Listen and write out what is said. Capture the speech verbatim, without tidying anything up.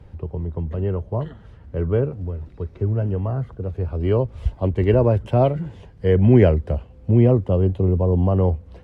con mi compañero Juan, el ver, bueno, pues que un año más, gracias a Dios, Antequera va a estar eh, muy alta, muy alta dentro del balonmano